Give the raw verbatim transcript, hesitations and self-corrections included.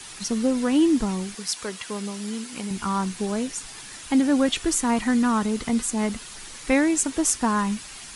of the rainbow," whispered Tourmaline in an odd voice, and the witch beside her nodded and said, "Fairies of the sky."